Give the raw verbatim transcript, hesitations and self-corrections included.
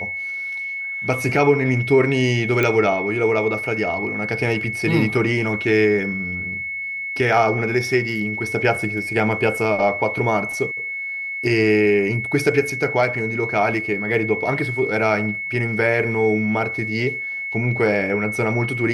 bazzicavo negli intorni dove lavoravo. Io lavoravo da Fra Diavolo, una catena di pizzerie di Mm. Torino che, mh, che ha una delle sedi in questa piazza che si chiama Piazza quattro Marzo. E in questa piazzetta qua è pieno di locali che magari dopo, anche se fu- era in pieno inverno, un martedì, comunque è una zona molto turistica